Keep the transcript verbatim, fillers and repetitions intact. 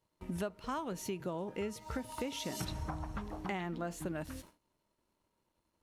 The policy goal is proficient, and less than a th-